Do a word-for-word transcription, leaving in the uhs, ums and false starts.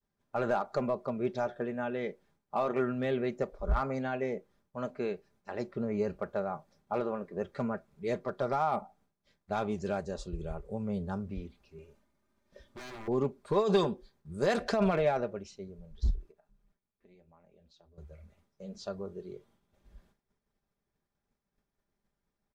அல்லது அக்கம் பக்கம் வீட்டார்களினாலே அவர்கள் மேல் வைத்த பொறாமையினாலே உனக்கு தலைக்கு நோய் ஏற்பட்டதா, அல்லது உனக்கு வெட்கம் ஏற்பட்டதா? தாவீது ராஜா சொல்கிறார், உம்மை நம்பி இருக்கிறேன், ஒரு போதும் வெட்கமடையாதபடி செய்யும் என்று சொல்கிறார். பிரியமான என் சகோதரனே, என் சகோதரியே,